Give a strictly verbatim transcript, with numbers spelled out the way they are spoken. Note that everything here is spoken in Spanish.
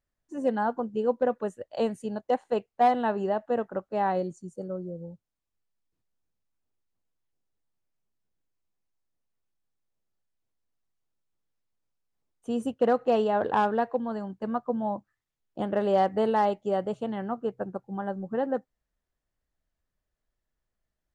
obsesionado contigo, pero pues en sí no te afecta en la vida, pero creo que a él sí se lo llevó. Sí, sí, creo que ahí habla, habla como de un tema como en realidad de la equidad de género, ¿no? Que tanto como a las mujeres le